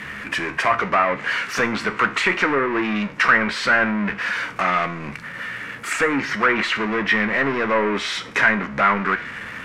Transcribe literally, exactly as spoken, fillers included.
to talk about things that particularly transcend um, faith, race, religion, any of those kind of boundaries.